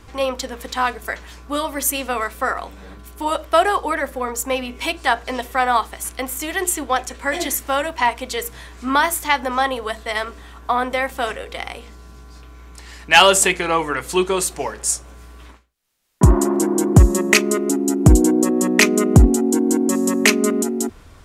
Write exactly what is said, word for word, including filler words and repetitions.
named to the photographer will receive a referral. Photo order forms may be picked up in the front office, and students who want to purchase photo packages must have the money with them on their photo day. Now let's take it over to Fluco Sports.